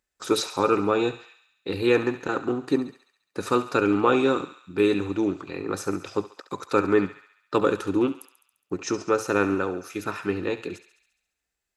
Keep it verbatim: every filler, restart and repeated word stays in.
بخصوص حوار المَيّة، هي إن أنت ممكن تفلتر المَيّة بالهدوم، يعني مثلًا تحط أكتر من طبقة هدوم، وتشوف مثلًا لو في فحم هناك